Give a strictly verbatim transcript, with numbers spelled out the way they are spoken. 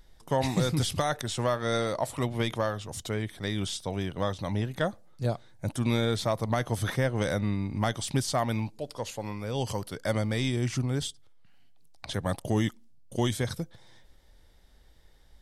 kwam uh, ter sprake. Ze waren afgelopen week, waren ze, of twee weken geleden was het alweer, waren ze in Amerika. Ja. En toen uh, zaten Michael Vergerwe en Michael Smith samen in een podcast van een heel grote M M A-journalist. Zeg maar het kooi, kooivechten.